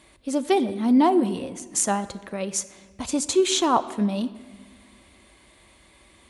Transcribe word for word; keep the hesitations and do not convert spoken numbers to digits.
"He's a villain, I know he is," asserted Grace, "but he's too sharp for me."